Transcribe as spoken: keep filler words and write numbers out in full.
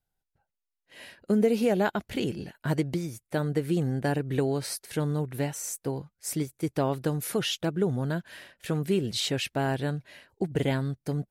Under hela april hade bitande vindar blåst från nordväst och slitit av de första blommorna från vildkörsbären och bränt de